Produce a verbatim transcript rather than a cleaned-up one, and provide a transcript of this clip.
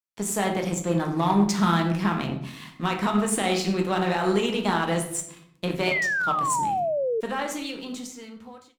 episode that has been a long time coming, my conversation with one of our leading artists, Yvette Coppersmith. For those of you interested in portrait